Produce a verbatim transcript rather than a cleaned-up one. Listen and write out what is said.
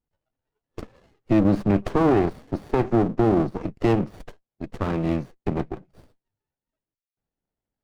He was notorious for several bills against the Chinese immigrants.